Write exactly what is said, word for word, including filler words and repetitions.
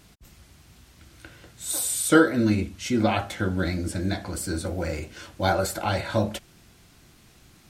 Certainly she locked her rings and necklaces away, whilst I helped